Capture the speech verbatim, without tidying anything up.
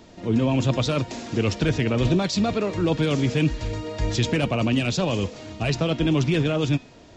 Hoy no vamos a pasar de los trece grados de máxima, pero lo peor, dicen, se espera para mañana sábado. A esta hora tenemos diez grados en...